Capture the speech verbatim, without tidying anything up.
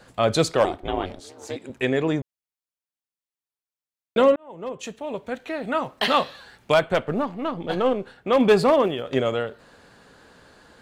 Uh, just Garak. No, I, see, in Italy. No, no, no, cipolla, perché? No, no. Black pepper. No, no, non, non bisogna. You know, they're.